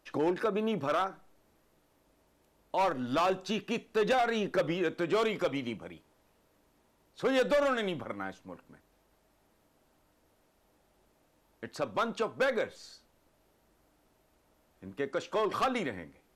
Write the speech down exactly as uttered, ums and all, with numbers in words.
Account कभी नहीं भरा और लालची की तिजारी कभी तिजोरी कभी नहीं भरी। सो ये दोनों ने नहीं भरना इस मुल्क में। It's a bunch of beggars. इनके कशकोल खाली रहेंगे।